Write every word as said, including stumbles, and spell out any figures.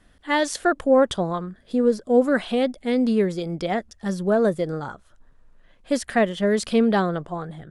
As for poor Tom, he was over head and ears in debt as well as in love. His creditors came down upon him,